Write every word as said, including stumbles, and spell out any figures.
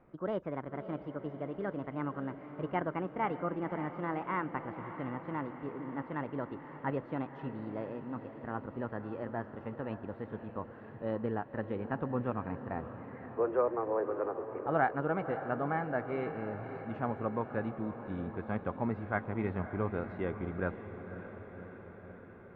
Sicurezza della preparazione psicofisica dei piloti, ne parliamo con Riccardo Canestrari, coordinatore nazionale ANPAC, l'Associazione Nazionale, Nazionale Piloti Aviazione Civile, nonché tra l'altro pilota di Airbus trecentoventi, lo stesso tipo eh, della tragedia. Intanto buongiorno Canestrari. Buongiorno a voi, buongiorno a tutti. Allora, naturalmente la domanda che eh, diciamo sulla bocca di tutti in questo momento, come si fa a capire se un pilota sia equilibrato?